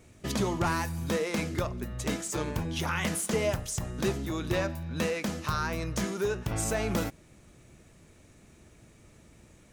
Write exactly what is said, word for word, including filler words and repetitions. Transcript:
Lift your right leg up and take some giant steps. Lift your left leg high and do the same.